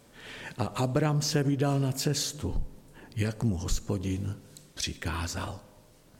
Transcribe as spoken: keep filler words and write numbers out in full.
A Abram se vydal na cestu, jak mu Hospodin přikázal.